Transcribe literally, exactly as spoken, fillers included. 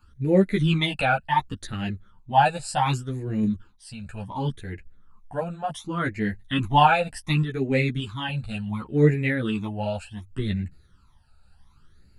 nor could he make out at the time why the size of the room seemed to have altered, grown much larger, and why it extended away behind him where ordinarily the wall should have been.